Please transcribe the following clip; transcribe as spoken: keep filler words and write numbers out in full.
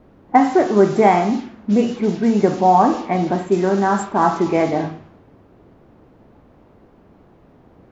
Effort would then make to bring the ball and Barcelona star together.